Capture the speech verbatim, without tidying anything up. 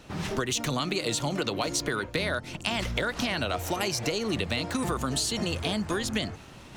British Columbia is home to the White Spirit Bear, and Air Canada flies daily to Vancouver from Sydney and Brisbane.